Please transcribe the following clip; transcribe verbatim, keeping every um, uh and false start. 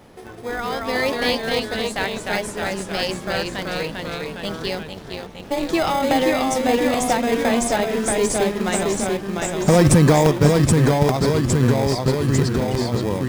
We're all very thankful for the sacrifices you've made for our country. Thank you. Thank you. Thank you all veterans who made a sacrifice to save my home. I'd like to thank all of the veterans in the world.